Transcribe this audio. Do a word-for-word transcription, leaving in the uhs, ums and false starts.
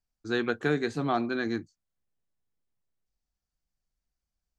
زي بكال الجسامة عندنا كده.